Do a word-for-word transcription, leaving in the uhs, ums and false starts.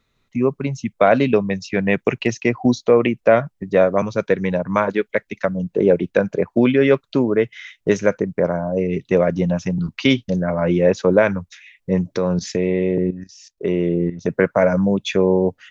motivo principal y lo mencioné porque es que justo ahorita ya vamos a terminar mayo prácticamente y ahorita entre julio y octubre es la temporada de, de ballenas en Nuquí, en la bahía de Solano. Entonces eh, se prepara mucho